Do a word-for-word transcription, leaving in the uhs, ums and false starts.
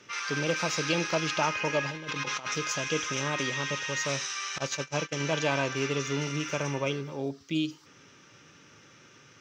तो मेरे ख्याल से गेम कब स्टार्ट होगा भाई, मैं तो काफ़ी एक्साइटेड हूँ यार। यहाँ पे थोड़ा सा अच्छा घर के अंदर जा रहा है, धीरे धीरे जूम भी कर रहा है मोबाइल। ओपी